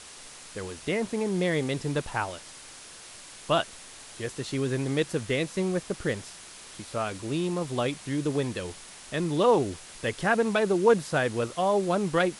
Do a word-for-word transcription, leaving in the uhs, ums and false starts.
There was dancing and merriment in the palace. But, just as she was in the midst of dancing with the prince, she saw a gleam of light through the window, and lo! The cabin by the woodside was all one bright